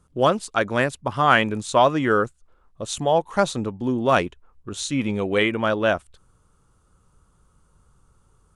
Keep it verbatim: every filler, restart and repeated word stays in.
Once I glanced behind and saw the earth, a small crescent of blue light, receding away to my left.